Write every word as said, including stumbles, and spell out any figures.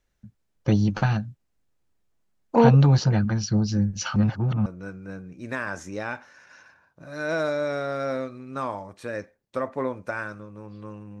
的一半，哦，宽度是两根手指，长度呢？n- n- in Asia. Eh, no, cioè troppo lontano, non, non-